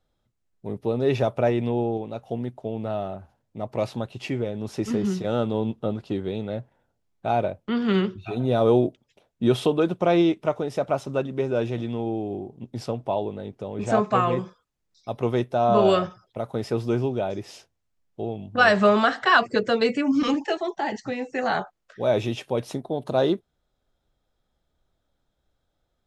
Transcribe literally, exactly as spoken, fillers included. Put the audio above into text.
Vou me planejar pra ir no, na Comic Con na, na próxima que tiver. Não sei se é esse Uhum. ano ou ano que vem, né? Cara, Uhum. genial. Eu, e eu sou doido pra ir para conhecer a Praça da Liberdade ali no, em São Paulo, né? Então Em já São aprovei- Paulo. aproveitar Boa. pra conhecer os dois lugares. Pô, Vai, mano. vamos marcar, porque eu também tenho muita vontade de conhecer lá. Ué, a gente pode se encontrar aí